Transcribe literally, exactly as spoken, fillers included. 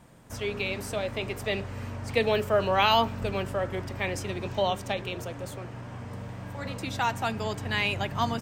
Three games, so I think it's been it's a good one for morale, good one for our group to kind of see that we can pull off tight games like this one. forty-two shots on goal tonight, like almost